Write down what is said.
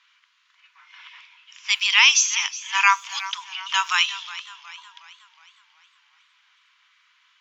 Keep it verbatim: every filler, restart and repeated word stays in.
Собирайся на работу, давай.